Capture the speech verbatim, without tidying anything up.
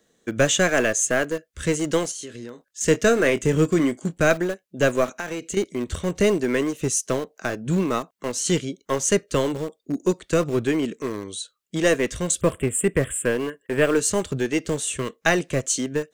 Bachar al-Assad, président syrien. Cet homme a été reconnu coupable d'avoir arrêté une trentaine de manifestants à Douma, en Syrie, en septembre ou octobre deux mille onze. Il avait transporté ces personnes vers le centre de détention Al-Khatib